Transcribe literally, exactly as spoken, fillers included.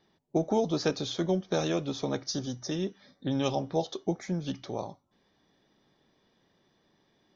Au cours de cette seconde période de son activité, il ne remporte aucune victoire.